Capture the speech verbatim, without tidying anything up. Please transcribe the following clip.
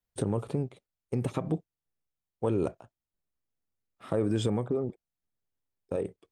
الماركتنج انت حابه ولا لا؟ حابب الديجيتال ماركتنج؟ طيب،